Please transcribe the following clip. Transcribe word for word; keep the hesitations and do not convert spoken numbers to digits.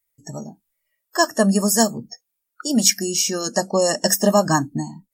Как там его зовут? Имечко еще такое экстравагантное.